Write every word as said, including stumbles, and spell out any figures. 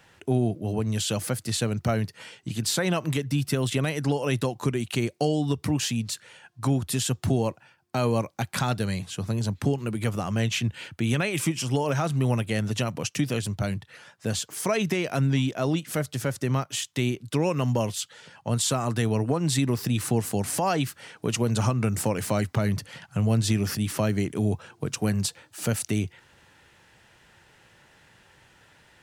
Oh, will win yourself fifty-seven pounds. You can sign up and get details, united lottery dot co dot uk. All the proceeds go to support our academy, so I think it's important that we give that a mention. But United Futures Lottery has been won again. The jackpot's two thousand pounds this Friday, and the Elite fifty-fifty match day draw numbers on Saturday were one zero three four four five, which wins one hundred forty-five pounds, and one zero three five eight zero, which wins fifty